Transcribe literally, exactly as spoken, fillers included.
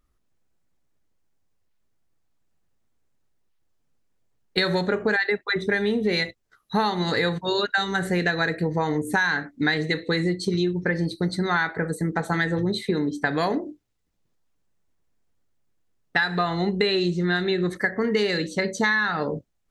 Eu vou procurar depois para mim ver. Rômulo, eu vou dar uma saída agora que eu vou almoçar, mas depois eu te ligo para a gente continuar, para você me passar mais alguns filmes, tá bom? Tá bom, um beijo, meu amigo. Fica com Deus. Tchau, tchau.